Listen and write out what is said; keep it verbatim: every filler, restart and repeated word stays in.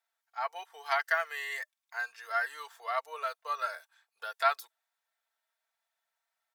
Aboƒo hakami Andrew Ayufo abolekpole Betadu